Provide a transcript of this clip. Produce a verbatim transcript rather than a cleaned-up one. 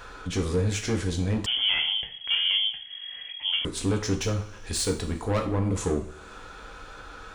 Much of the history of his native its literature is said to be quite wonderful.